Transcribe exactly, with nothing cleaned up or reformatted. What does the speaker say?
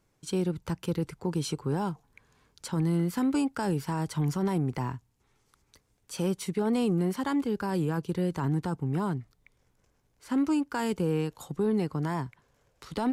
디제이를 부탁해를 듣고 계시고요. 저는 산부인과 의사 정선아입니다. 제 주변에 있는 사람들과 이야기를 나누다 보면 산부인과에 대해 겁을 내거나 부담